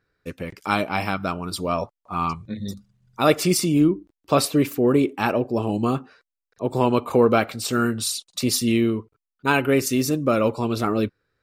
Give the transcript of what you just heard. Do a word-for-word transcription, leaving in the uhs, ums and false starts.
they pick. I, I have that one as well. Um, mm-hmm. I like T C U plus three forty at Oklahoma. Oklahoma quarterback concerns. T C U, not a great season, but Oklahoma's not really